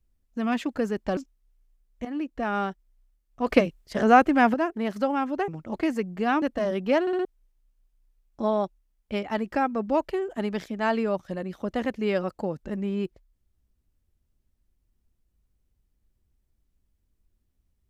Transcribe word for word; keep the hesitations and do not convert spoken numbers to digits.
זה משהו כזה תל... אין לי את ה... אוקיי, שחזרתי מהעבודה, אני אחזור מהעבודה. אוקיי, זה גם את ההרגל, או אה, אני קם בבוקר, אני מכינה לי אוכל, אני חותכת לי ירקות, אני...